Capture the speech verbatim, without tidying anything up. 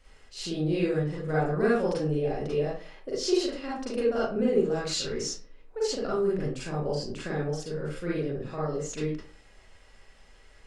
She knew, and had rather revelled in the idea, that she should have to give up many luxuries, which had only been troubles and trammels to her freedom at Harley Street.